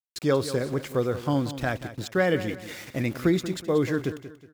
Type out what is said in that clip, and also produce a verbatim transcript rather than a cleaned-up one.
skill set, which further hones tactic and strategy, and increased exposure to